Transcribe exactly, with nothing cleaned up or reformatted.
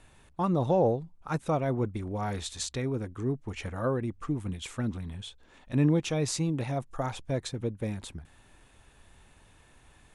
On the whole, I thought I would be wise to stay with a group which had already proven its friendliness, and in which I seemed to have prospects of advancement.